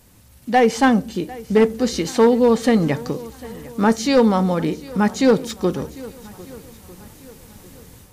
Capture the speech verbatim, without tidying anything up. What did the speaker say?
だいさんき別府市総合戦略、町を守り町をつくる。